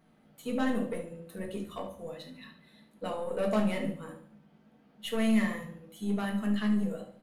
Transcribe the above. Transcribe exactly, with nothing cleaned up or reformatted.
ที่บ้านหนูเป็นธุรกิจครอบครัวใช่ไหมคะแล้วแล้วตอนนี้หนูอะช่วยงานที่บ้านค่อนข้างเยอะ